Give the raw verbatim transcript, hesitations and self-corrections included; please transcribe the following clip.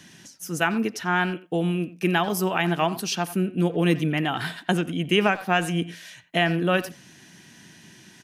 zusammengetan, um genau so einen Raum zu schaffen, nur ohne die Männer. Also die Idee war quasi, ähm, Leute